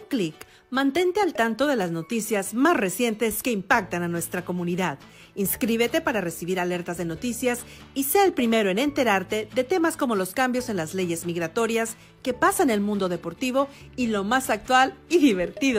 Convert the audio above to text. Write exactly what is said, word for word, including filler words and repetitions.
Clic, mantente al tanto de las noticias más recientes que impactan a nuestra comunidad. Inscríbete para recibir alertas de noticias y sé el primero en enterarte de temas como los cambios en las leyes migratorias, qué pasa en el mundo deportivo y lo más actual y divertido